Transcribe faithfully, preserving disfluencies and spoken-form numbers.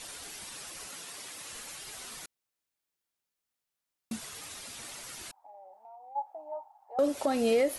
Eu conheço